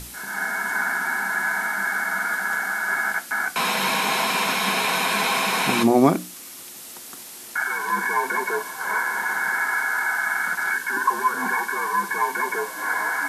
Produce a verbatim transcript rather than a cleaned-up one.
One moment.